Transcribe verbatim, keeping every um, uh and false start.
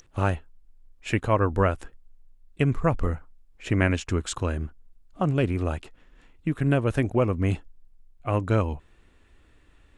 I... She caught her breath. Improper, she managed to exclaim. Unladylike. You can never think well of me. I'll go.